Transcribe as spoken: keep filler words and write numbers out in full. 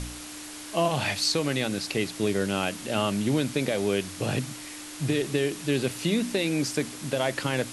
Oh, I have so many on this case, believe it or not. Um, you wouldn't think I would, but there, there, there's a few things that, that I kind of